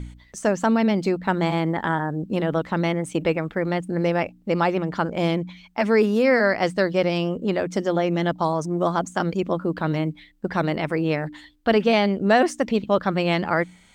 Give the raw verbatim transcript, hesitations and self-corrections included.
So some women do come in, um, you know, they'll come in and see big improvements, and then they might, they might even come in every year as they're getting, you know, to delay menopause. And we'll have some people who come in, who come in every year. But again, most of the people coming in are